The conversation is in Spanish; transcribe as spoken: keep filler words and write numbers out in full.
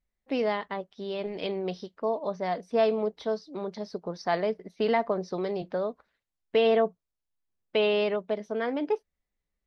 Rápida aquí en, en México, o sea, sí hay muchos, muchas sucursales, sí la consumen y todo, pero, pero personalmente